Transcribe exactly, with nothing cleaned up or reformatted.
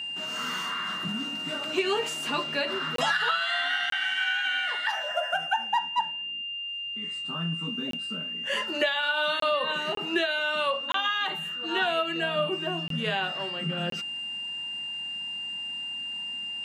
He looks so good. It's time for Bake Say. No! No! No! Ah! No, no, no! Yeah, oh my gosh.